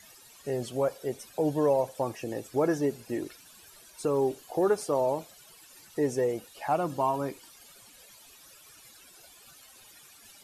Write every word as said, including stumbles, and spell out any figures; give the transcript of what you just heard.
is what its overall function is. What does it do? So cortisol is a catabolic